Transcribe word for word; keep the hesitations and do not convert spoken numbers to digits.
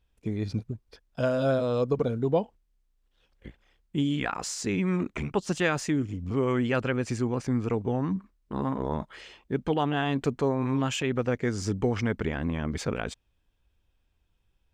Uh, dobre, Ľubo? Ja si, v podstate asi v jadre veci súhlasím s Robom. No, podľa mňa je toto naše iba také zbožné prianie, aby sa vrátili.